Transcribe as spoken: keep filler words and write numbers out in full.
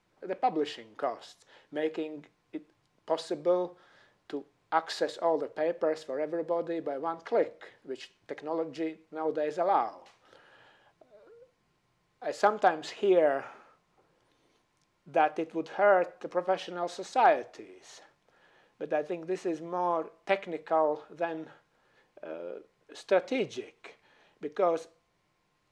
the publishing costs, making it possible to access all the papers for everybody by one click, which technology nowadays allows. I sometimes hear that it would hurt the professional societies, but I think this is more technical than uh, strategic, because